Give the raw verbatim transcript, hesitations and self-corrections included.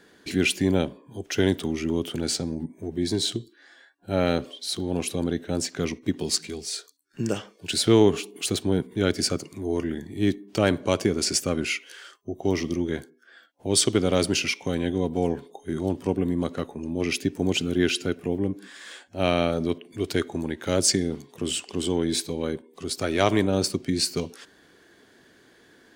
vještina općenito u životu, ne samo u biznisu, a, su ono što Amerikanci kažu people skills. Da. Znači sve ovo što smo ja i ti sad govorili, i ta empatija da se staviš u kožu druge osobe, da razmišljaš koja je njegova bol, koji on problem ima, kako mu možeš ti pomoći da riješi taj problem, a, do, do te komunikacije, kroz, kroz ovo isto, ovaj, kroz taj javni nastup isto.